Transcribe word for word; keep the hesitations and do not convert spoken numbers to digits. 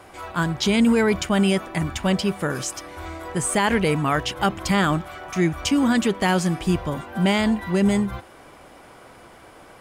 On January twentieth and twenty-first, the Saturday March uptown drew two hundred thousand people, men, women,